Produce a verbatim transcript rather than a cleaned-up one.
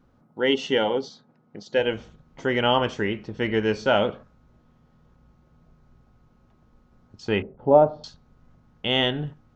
ratios instead of trigonometry to figure this out. Let's say plus n